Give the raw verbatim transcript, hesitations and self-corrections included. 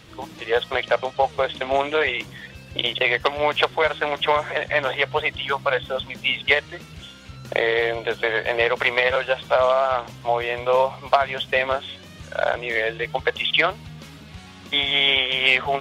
quería desconectarme un poco de este mundo y, y llegué con mucha fuerza, mucha energía positiva para este dos mil diecisiete. Eh, desde enero primero ya estaba moviendo varios temas a nivel de competición y junto